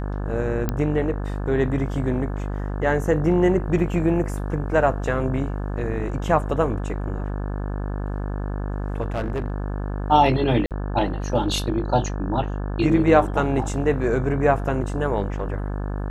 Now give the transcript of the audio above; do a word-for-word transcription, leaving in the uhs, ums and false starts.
e, dinlenip böyle bir iki günlük, yani sen dinlenip bir iki günlük sprintler atacağın bir e, iki haftada mı bitecek bunlar? Totalde. Aynen öyle. Aynen. Şu an işte birkaç gün var. Biri bir haftanın içinde, bir öbürü bir haftanın içinde mi olmuş olacak?